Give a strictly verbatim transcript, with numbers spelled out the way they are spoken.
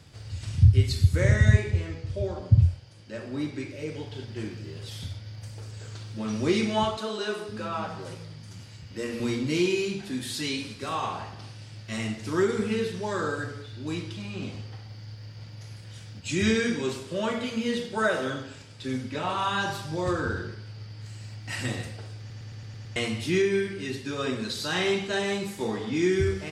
It's very important that we be able to do this. When we want to live godly, then we need to seek God. And through His Word, we can. Jude was pointing his brethren to God's Word. And Jude is doing the same thing for you